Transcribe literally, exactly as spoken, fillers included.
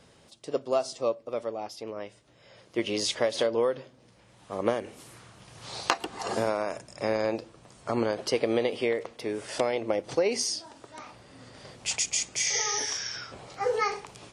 to the blessed hope of everlasting life. Through Jesus Christ our Lord. Amen. Uh, and I'm going to take a minute here to find my place.